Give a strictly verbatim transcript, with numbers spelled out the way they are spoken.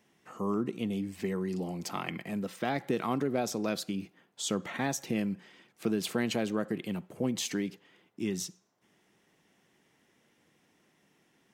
heard in a very long time. And the fact that Andrei Vasilevskiy surpassed him for this franchise record in a point streak is